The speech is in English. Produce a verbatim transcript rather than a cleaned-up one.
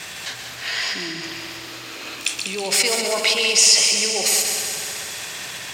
You will feel more peace. You will